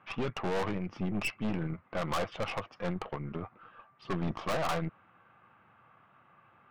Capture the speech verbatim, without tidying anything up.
vier Tore in sieben Spielen der Meisterschaftsendrunde sowie zwei Einsätze